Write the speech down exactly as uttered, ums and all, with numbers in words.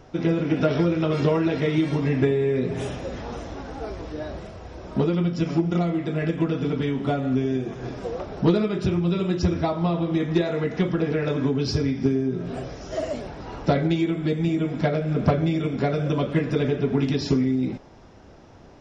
தகவல் அவன் தோல்ல கையை போட்டுட்டு முதலமைச்சர் குன்றா வீட்டு நடுக்கூடத்தில் போய் உட்கார்ந்து முதலமைச்சர் முதலமைச்சருக்கு அம்மாவும் எம்ஜிஆர் வெட்கப்படுகிற அளவுக்கு உபசரித்து தண்ணீரும் வெந்நீரும் கலந்து பன்னீரும் கலந்து மக்கள் திலகத்தை குடிக்க சொல்லி